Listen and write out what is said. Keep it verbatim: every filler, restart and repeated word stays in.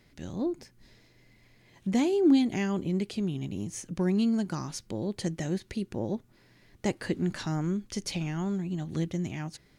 built. They went out into communities, bringing the gospel to those people that couldn't come to town or, you know, lived in the outs.